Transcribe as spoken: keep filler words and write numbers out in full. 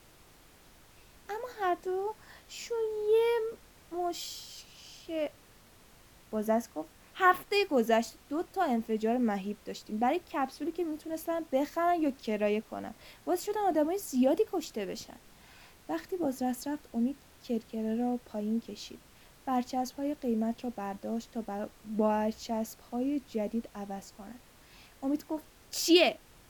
اما هر دو شون یه مشکل گذشت گفت هفته گذشته دو تا انفجار مهیب داشتیم برای کپسولی که میتونستن بخرن یا کرایه کنن. باعث شدن آدمای زیادی کشته بشن. وقتی بازرس رفت امید کرکره را پایین کشید. برچسب‌های قیمت را برداشت تا برچسب‌های جدید عوض کنند. امید گفت چیه؟